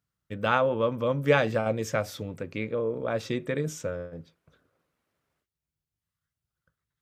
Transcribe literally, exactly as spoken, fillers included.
Me dá, vamos, vamos viajar nesse assunto aqui que eu achei interessante.